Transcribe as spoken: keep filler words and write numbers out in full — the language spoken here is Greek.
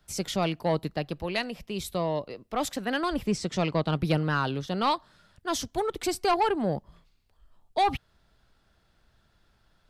τη σεξουαλικότητα και πολύ ανοιχτοί στο. Πρόσεξε, δεν εννοώ ανοιχτοί στη σεξουαλικότητα να πηγαίνουν με άλλους. Εννοώ να σου πούνε ότι ξέρεις τι, αγόρι μου. Όποιο